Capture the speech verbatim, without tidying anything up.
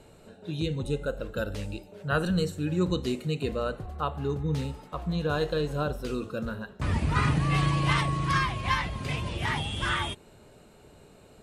तो ये मुझे कत्ल कर देंगे। नाज़रीन, इस वीडियो को देखने के बाद आप लोगों ने अपनी राय का इजहार ज़रूर करना है।